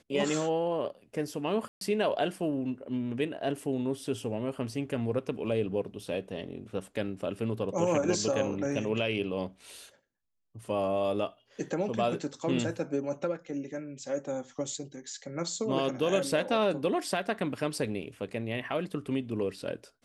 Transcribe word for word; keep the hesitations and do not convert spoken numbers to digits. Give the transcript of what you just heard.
يعني اوف. هو كان سبعمية وخمسين او ألف و... ما بين ألف ونص سبعمية وخمسين، كان مرتب قليل برضه ساعتها يعني، فكان في ألفين اه وتلتاشر برضه لسه كان كان قليل. قليل اه. فلا. انت ممكن فبعد كنت تقارن مم. ساعتها بمرتبك اللي كان ساعتها في كول سنتر، كان نفسه ولا ما كان الدولار اقل او ساعتها اكتر؟ الدولار ساعتها كان بخمسة جنيه، فكان يعني حوالي تلتمية دولار ساعتها.